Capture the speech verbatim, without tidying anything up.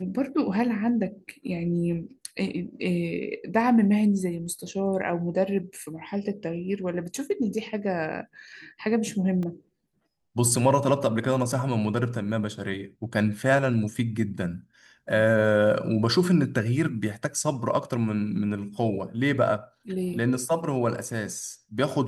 برضو هل عندك يعني إيه- إيه دعم مهني زي مستشار أو مدرب في مرحلة التغيير، ولا بتشوف إن دي حاجة حاجة مش مهمة؟ بص، مرة طلبت قبل كده نصيحة من مدرب تنمية بشرية وكان فعلا مفيد جدا. أه وبشوف إن التغيير بيحتاج صبر أكتر من من القوة. ليه بقى؟ ليه؟ لأن الصبر هو الأساس. بياخد